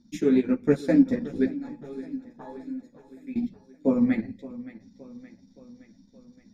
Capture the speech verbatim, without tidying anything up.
usually represented with thousands of feet per minute.